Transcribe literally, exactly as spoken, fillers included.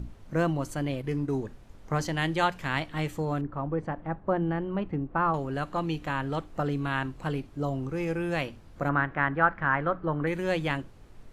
เริ่มหมดเสน่ห์ดึงดูดเพราะฉะนั้นยอดขาย iPhone ของบริษัท Apple นั้นไม่ถึงเป้าแล้วก็มีการลดปริมาณผลิตลงเรื่อยๆประมาณการยอดขายลดลงเรื่อยๆอย่าง